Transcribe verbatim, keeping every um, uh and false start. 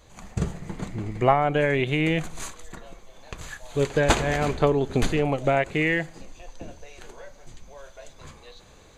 Blind area here. Flip that down, total concealment back here.